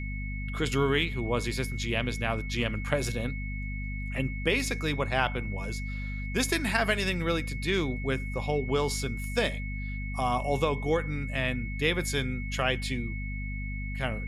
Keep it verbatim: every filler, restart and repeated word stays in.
Chris Drury, who was the assistant G M, is now the G M and president. And basically what happened was this didn't have anything really to do with the whole Wilson thing. Uh, although Gorton and Davidson tried to kind of